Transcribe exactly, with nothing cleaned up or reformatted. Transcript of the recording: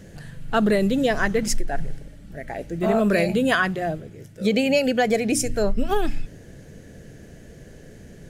uh, branding yang ada di sekitar gitu mereka itu. Jadi oh, membranding okay. yang ada begitu. Jadi ini yang dipelajari di situ. Mm-hmm.